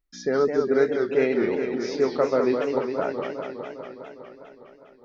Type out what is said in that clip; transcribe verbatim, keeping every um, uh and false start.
Cena do grande Kenny e seu cavalete portátil.